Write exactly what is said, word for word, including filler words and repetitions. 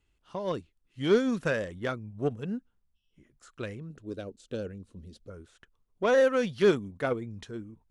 "Hi, you there, young woman!" he exclaimed, without stirring from his post. "Where are you going to?"